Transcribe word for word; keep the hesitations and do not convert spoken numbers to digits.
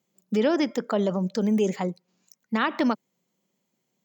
விரோதித்துக் கொள்ளவும் துணிந்தீர்கள். நாட்டு மக்